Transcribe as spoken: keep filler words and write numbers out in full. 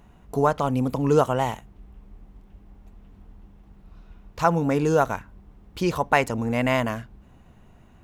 กูว่าตอนนี้มันต้องเลือกแล้วแหละถ้ามึงไม่เลือกอ่ะพี่เขาไปจากมึงแน่ๆนะ